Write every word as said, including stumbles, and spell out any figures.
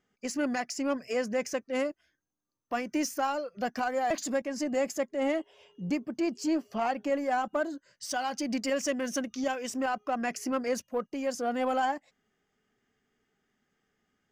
इसमें maximum age देख सकते हैं पैंतीस साल रखा गया। नेक्स्ट वैकेंसी देख सकते हैं डिप्टी चीफ फायर के लिए, यहाँ पर सारा चीज डिटेल से मेंशन किया। इसमें आपका मैक्सिमम एज चालीस इयर्स रहने वाला है।